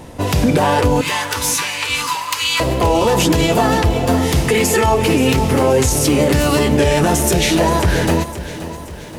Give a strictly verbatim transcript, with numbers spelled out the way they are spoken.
Дарує нам силу, поле в жнива, крізь роки і простір веде нас цей шлях.